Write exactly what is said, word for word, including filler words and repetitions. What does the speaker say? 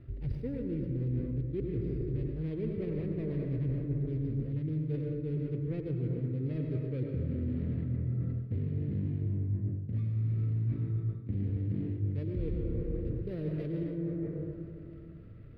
I saw these men, the goodness, and, and I went down one by one and I had a meeting, and I mean the, the, the brotherhood and the love that spoke. I mean,